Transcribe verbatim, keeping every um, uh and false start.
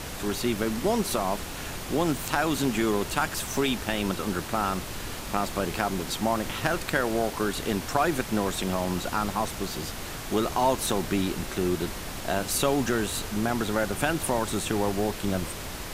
to receive a once-off one thousand euro tax-free payment under a plan passed by the Cabinet this morning. Healthcare workers in private nursing homes and hospices will also be included. Uh, soldiers, members of our defence forces who are working on